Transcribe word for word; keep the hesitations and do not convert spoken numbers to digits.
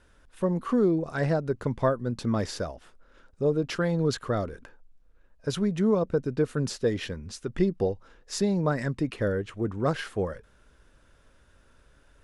From crew, I had the compartment to myself, though the train was crowded. As we drew up at the different stations, the people, seeing my empty carriage, would rush for it.